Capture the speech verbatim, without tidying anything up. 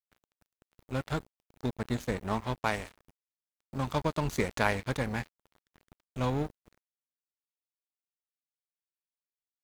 แล้วถ้าครูปฏิเสธน้องเข้าไปน้องเขาก็ต้องเสียใจเข้าใจไหมแล้ว